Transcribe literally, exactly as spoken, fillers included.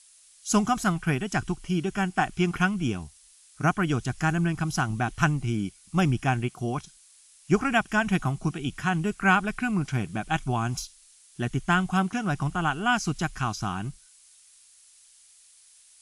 ส่งคำสั่งเทรดได้จากทุกที่ด้วยการแตะเพียงครั้งเดียวรับประโยชน์จากการดำเนินคำสั่งแบบทันทีไม่มีการรีโคชยกระดับการเทรดของคุณไปอีกขั้นด้วยกราฟและเครื่องมือเทรดแบบ Advanced และติดตามความเคลื่อนไหวของตลาดล่าสุดจากข่าวสาร